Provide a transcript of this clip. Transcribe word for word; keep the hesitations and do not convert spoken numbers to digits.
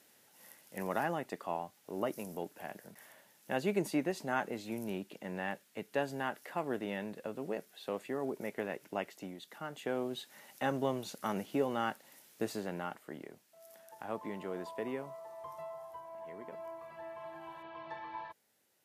in what I like to call a lightning bolt pattern. Now as you can see, this knot is unique in that it does not cover the end of the whip. So if you're a whip maker that likes to use conchos, emblems on the heel knot, this is a knot for you. I hope you enjoy this video. Here we go.